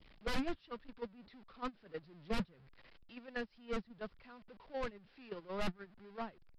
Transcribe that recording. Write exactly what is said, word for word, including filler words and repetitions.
Nor yet shall people be too confident in judging, even as he is who doth count the corn in field or ever it be ripe.